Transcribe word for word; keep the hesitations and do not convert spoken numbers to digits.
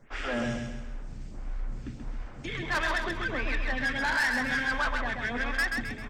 You can tell me what you think.